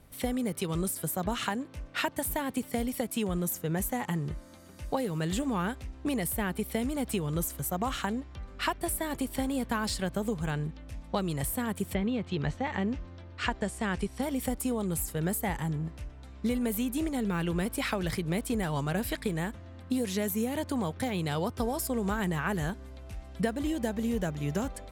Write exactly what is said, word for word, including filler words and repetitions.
الثامنة والنصف صباحاً حتى الساعة الثالثة والنصف مساءً، ويوم الجمعة من الساعة الثامنة والنصف صباحاً حتى الساعة الثانية عشرة ظهراً، ومن الساعة الثانية مساءً حتى الساعة الثالثة والنصف مساءً. للمزيد من المعلومات حول خدماتنا ومرافقنا يرجى زيارة موقعنا والتواصل معنا على دبليو دبليو دبليو دوت